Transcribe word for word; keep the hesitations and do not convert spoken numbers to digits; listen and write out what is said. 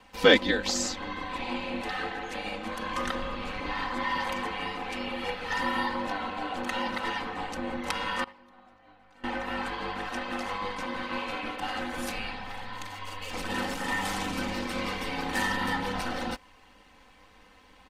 Figures.